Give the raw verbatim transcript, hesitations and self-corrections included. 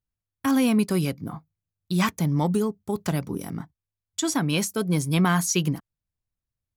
Ale je mi to jedno. Ja ten mobil potrebujem. Čo za miesto dnes nemá signál?